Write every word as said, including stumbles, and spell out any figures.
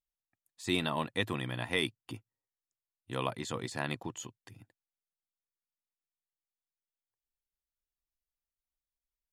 Siinä on etunimenä Heikki, jolla isoisäni kutsuttiin.